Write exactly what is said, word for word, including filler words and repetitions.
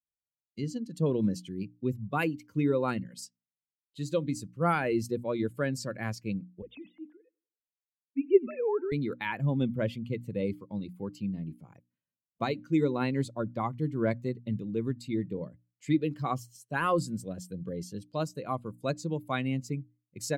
isn't a total mystery with Bite clear aligners. Just don't be surprised if all your friends start asking, what's your secret? Begin by ordering your at-home impression kit today for only fourteen ninety-five. Bite clear aligners are doctor-directed and delivered to your door. Treatment costs thousands less than braces, plus they offer flexible financing, accept